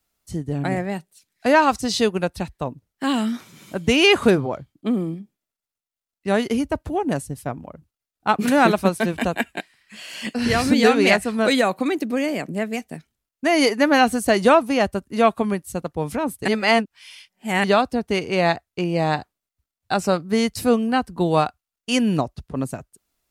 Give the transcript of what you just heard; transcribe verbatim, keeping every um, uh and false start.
tidigare. Ja, jag vet. Jag har haft det tjugohundratretton. Ja. Det är sju år. Mm. Jag hittar på när jag säger fem år. Ja, men nu har jag i alla fall slutat. Ja, men jag vet. Som... Och jag kommer inte börja igen, jag vet det. Nej, nej men alltså så här, jag vet att jag kommer inte sätta på en fransk. Ja, men jag tror att det är, är alltså vi är tvungna att gå inåt på något sätt.